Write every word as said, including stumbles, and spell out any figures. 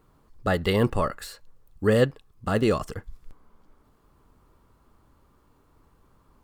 by Dan Parks. Read by the author.